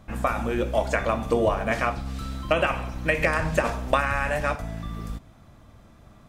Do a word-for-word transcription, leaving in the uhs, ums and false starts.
ฝ่ามือออกจากลำตัวนะครับระดับในการจับบาร์นะครับ